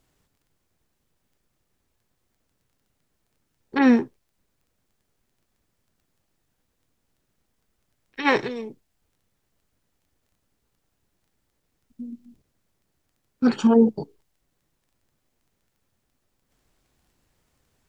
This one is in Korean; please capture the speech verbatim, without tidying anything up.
응, 응, 응. 그 저희